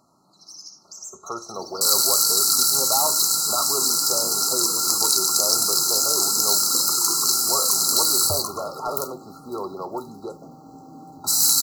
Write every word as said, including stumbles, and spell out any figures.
the person aware of what they're speaking about, not really saying, hey, this is what you're saying, but say, hey, you know, what what you're saying, does that, how does that make you feel? You know, what are you getting?